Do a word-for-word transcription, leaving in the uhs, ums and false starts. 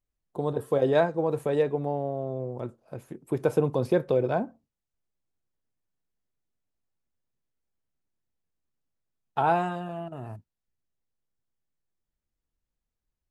¿Cómo te fue allá? ¿Cómo te fue allá? ¿Cómo al- al fi- fuiste a hacer un concierto, verdad? Ah,